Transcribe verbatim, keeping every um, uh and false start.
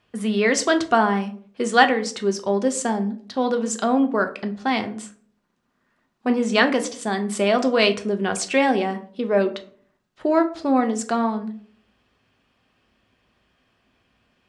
As the years went by, his letters to his oldest son told of his own work and plans. When his youngest son sailed away to live in Australia, he wrote, "Poor Plorn is gone."